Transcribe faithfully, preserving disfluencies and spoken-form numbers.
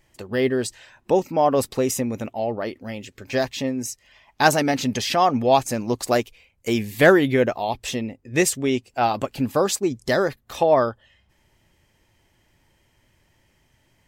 the Raiders. Both models place him with an all-right range of projections. As I mentioned, Deshaun Watson looks like a very good option this week, uh, but conversely, Derek Carr